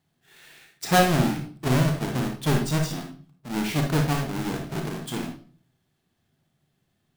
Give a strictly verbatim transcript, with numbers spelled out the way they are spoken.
参与文案活动最积极，也是各方网友活动最